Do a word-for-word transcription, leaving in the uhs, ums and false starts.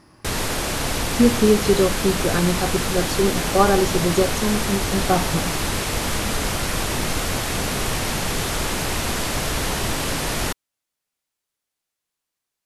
Hier fehlt jedoch die für eine Kapitulation erforderliche Besetzung und Entwaffnung.